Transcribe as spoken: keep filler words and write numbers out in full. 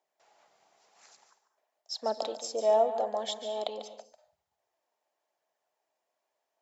смотреть сериал домашний арест